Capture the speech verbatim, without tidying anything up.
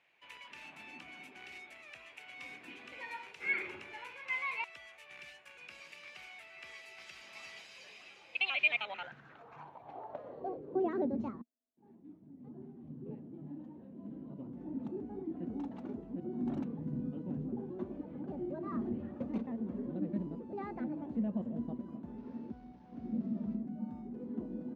这边有一边来找我好了。我我牙很多下。现在泡什么？泡水。